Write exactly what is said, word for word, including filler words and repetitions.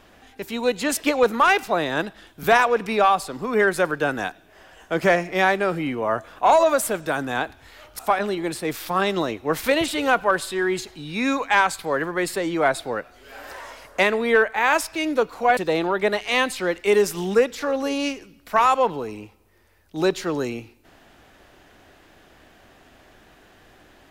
If you would just get with my plan, that would be awesome. Who here has ever done that? Okay, yeah, I know who you are. All of us have done that. Finally, you're going to say, finally. We're finishing up our series, You Asked For It. Everybody say, You Asked For It. And we are asking the question today, and we're going to answer it. It is literally, probably, literally,